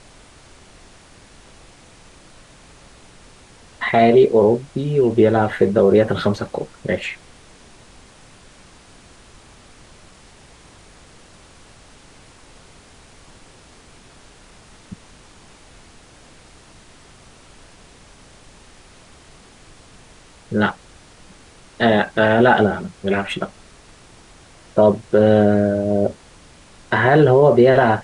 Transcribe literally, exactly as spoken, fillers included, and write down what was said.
حالي أوروبي وبيلعب في الدوريات الخمسة الكبرى. ماشي. لا. آه آه لا لا لا ما بيلعبش لا. طب آه هل هو بيلعب